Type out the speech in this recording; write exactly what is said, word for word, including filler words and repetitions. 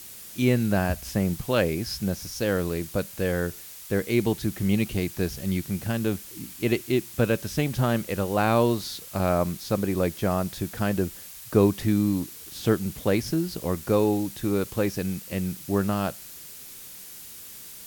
in that same place necessarily, but they're they're able to communicate this, and you can kind of it it. But at the same time, it allows um, somebody like John to kind of go to certain places or go to a place, and and we're not